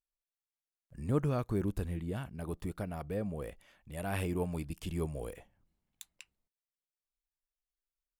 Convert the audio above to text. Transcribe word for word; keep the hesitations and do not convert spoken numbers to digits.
Nĩ ũndũ wa kwĩrutanĩria na gũtuĩka namba ĩmwe, nĩ araheirwo mũithikiri ũmwe.